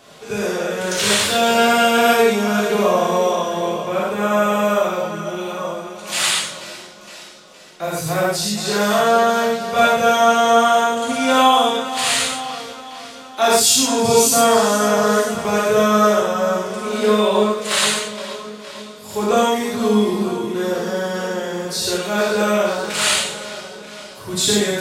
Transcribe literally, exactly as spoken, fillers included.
از هرچی جنگ بدم میاد، از شوب و سنگ بدم میاد. خدا میدونه چقدر کوچه